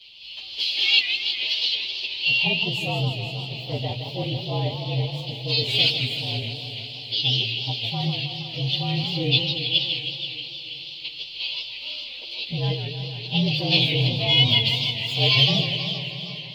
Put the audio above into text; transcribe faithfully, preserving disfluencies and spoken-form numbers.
Had the song for about forty-five minutes before the second song. I've tried, been trying to you know, energize the environment. So